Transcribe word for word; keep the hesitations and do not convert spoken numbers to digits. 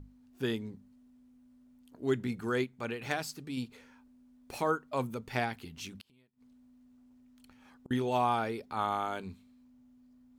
thing would be great, but it has to be part of the package. You can't rely on